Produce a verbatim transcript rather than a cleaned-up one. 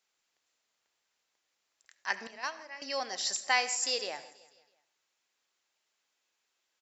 адмиралы района шестая серия